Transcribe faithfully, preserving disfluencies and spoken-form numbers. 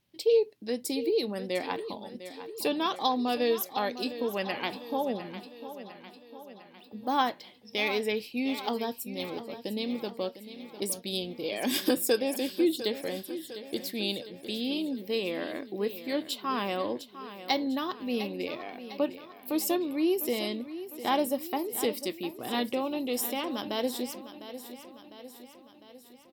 the T V when they're at home. So not all mothers are equal when they're at home. But there is a huge, oh, that's the name of the book. The name of the book is Being There. So there's a huge difference between being there with your child and not being there. But for some reason, that is offensive to people. And I don't understand that. That is just